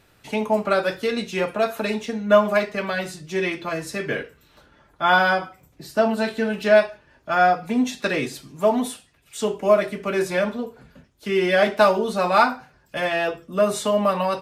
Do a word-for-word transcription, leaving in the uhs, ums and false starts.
Quem comprar daquele dia para frente não vai ter mais direito a receber. Ah, estamos aqui no dia ah, vinte e três. Vamos supor aqui, por exemplo, que a Itaúsa lá é, lançou uma nota